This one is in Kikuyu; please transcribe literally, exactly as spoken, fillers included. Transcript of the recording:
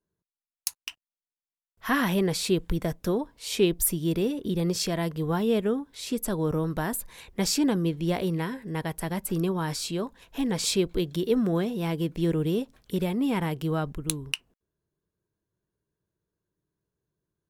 Haha hena shape ithatũ, shapes igĩrĩ iria nĩ cia rangi wa yellow ciĩtagwo rhombus na ciĩna mĩthia ĩna na gatagatĩ-inĩ wacio hena shape ĩngĩ ĩmwe ya gĩthiũrũrĩ ĩrĩa nĩ ya rangi wa blue.